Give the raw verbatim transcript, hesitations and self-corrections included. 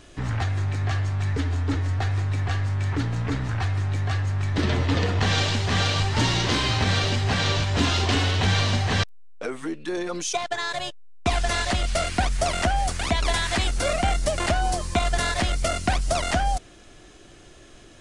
Every day I'm stepping on me, stepping on me, stepping on me, stepping on me.